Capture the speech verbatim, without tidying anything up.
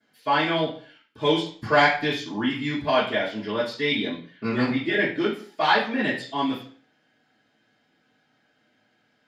final post-practice review podcast from Gillette Stadium, mm-hmm. where we did a good five minutes on the